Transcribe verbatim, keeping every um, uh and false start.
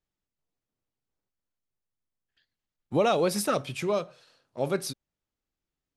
Voilà, ouais, c'est ça. Puis tu vois, en fait,